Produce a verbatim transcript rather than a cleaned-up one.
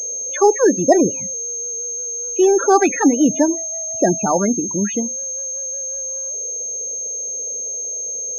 抽自己的脸。荆轲被看得一怔，向乔文景躬身。